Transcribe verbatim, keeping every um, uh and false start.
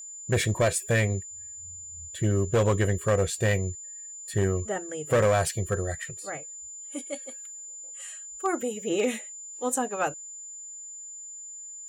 Mission Quest thing to Bilbo giving Frodo Sting to them leaving. Frodo asking for directions. Right. Poor baby. We'll talk about that.